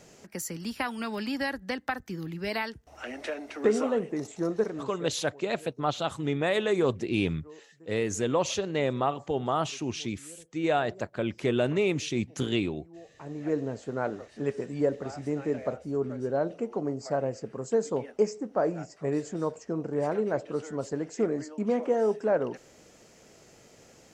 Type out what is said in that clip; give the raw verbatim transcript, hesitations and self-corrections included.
que se elija un nuevo líder del Partido Liberal. Tengo la intención de renunciar. הכל משקף את מה שאנחנו ממילא יודעים. זה לא שנאמר פה משהו שהפתיע את הכלכלנים שהטריעו. A nivel nacional, le pedí al presidente del Partido Liberal que comenzara ese proceso. Este país merece una opción real en las próximas elecciones y me ha quedado claro.